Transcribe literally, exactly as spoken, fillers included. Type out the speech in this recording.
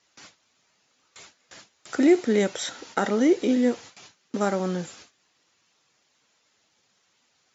клип лепс орлы или вороны